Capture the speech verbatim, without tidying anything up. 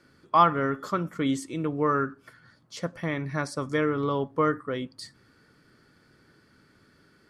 Other countries in the world, Japan has a very low birth rate.